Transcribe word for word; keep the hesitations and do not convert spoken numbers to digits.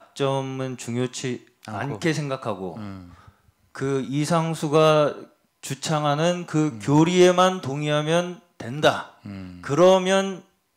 점은 중요치 않고. 않게 생각하고 음. 그 이상수가 주창하는 그 음. 교리에만 동의하면 된다. 음. 그러면